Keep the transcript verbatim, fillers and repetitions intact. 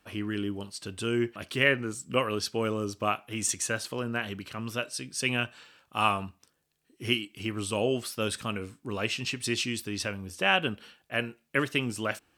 he really wants to do. Again, there's not really spoilers, but he's successful in that. He becomes that singer. Um, he he resolves those kind of relationships issues that he's having with his dad, and and everything's left